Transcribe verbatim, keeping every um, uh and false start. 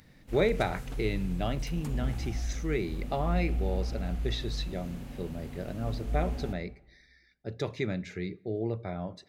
Way back in nineteen ninety-three, I was an ambitious young filmmaker, and I was about to make a documentary all about